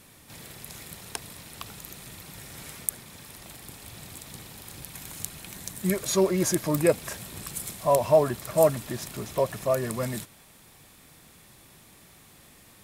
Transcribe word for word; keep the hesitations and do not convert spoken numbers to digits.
You so easy forget how hard it, hard it is to start a fire when it